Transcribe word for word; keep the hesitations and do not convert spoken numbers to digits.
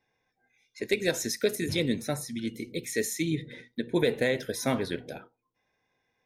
Cet exercice quotidien d'une sensibilité excessive ne pouvait être sans résultat.